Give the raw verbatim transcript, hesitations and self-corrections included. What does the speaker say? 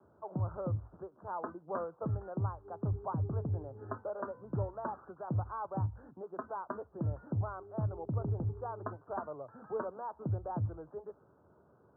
Oh, my hub spit cowardly words. I'm in the light, got the spike listening. Better let me go last, cause after I rap, niggas stop listening. Rhyme animal, plus an extravagant traveler. With a master's and bachelor's in this.